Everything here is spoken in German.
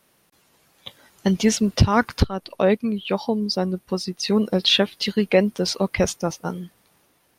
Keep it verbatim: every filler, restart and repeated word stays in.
An diesem Tag trat Eugen Jochum seine Position als Chefdirigent des Orchesters an.